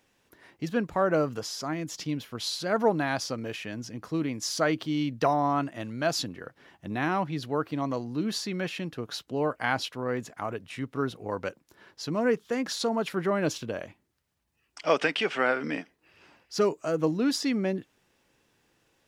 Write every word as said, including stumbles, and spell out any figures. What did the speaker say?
He's been part of the science teams for several NASA missions, including Psyche, Dawn, and Messenger. And now he's working on the Lucy mission to explore asteroids out at Jupiter's orbit. Simone, thanks so much for joining us today. Oh, thank you for having me. So uh, the Lucy min-